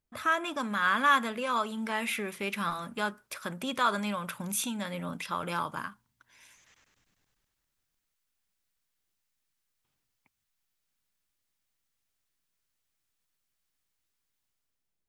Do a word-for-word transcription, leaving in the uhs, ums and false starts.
它那个麻辣的料应该是非常要很地道的那种重庆的那种调料吧？